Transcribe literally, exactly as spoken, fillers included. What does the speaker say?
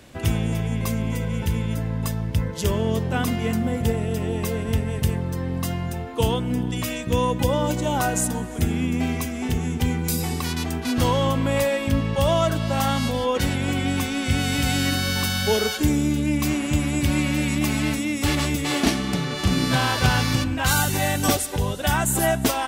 Yo también me iré, contigo voy a sufrir. No me importa morir por ti. Nada ni nadie nos podrá separar.